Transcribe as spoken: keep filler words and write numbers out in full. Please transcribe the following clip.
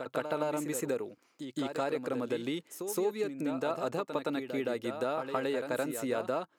ಕಟ್ಟಲಾರಂಭಿಸಿದರು. ಈ ಕಾರ್ಯಕ್ರಮದಲ್ಲಿ ಸೋವಿಯತ್ನಿಂದ ಅಧಃಪತನಕ್ಕೀಡಾಗಿದ್ದ ಹಳೆಯ ಕರೆನ್ಸಿಯಾದ